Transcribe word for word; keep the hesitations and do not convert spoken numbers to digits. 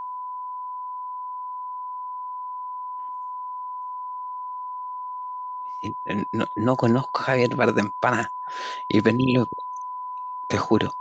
Sí, eh, No, no conozco a Javier Bardempana y Penélope, te juro.